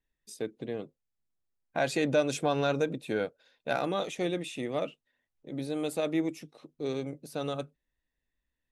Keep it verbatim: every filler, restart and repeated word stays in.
Hissettiriyorsun. Her şey danışmanlarda bitiyor. Ya ama şöyle bir şey var. E, Bizim mesela bir buçuk e, sana